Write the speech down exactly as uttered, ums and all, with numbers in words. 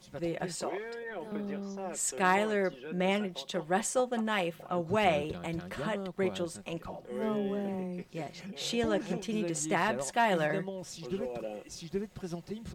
the assault. Oui, oui, on peut dire ça, Skyler managed to wrestle the knife away and cut Rachel's ankle. No way. Yeah, Sheila continued to stab Skyler. Si je devais te présenter